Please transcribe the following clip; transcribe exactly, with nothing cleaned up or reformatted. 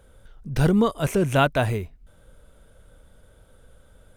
धर्म असं जात आहे.